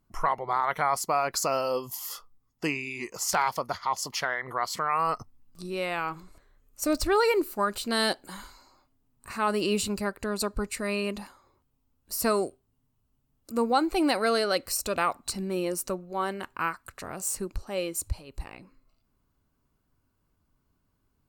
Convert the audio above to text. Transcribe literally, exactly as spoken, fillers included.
problematic aspects of the staff of the House of Chang restaurant. Yeah. So it's really unfortunate how the Asian characters are portrayed. So the one thing that really, like, stood out to me is the one actress who plays Pei Pei.